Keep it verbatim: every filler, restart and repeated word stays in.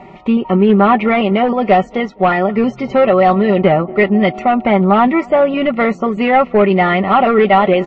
De a mi madre no le gustas y le gusta todo el mundo. Britain at Trump and Londres el Universal zero forty-nine autoridades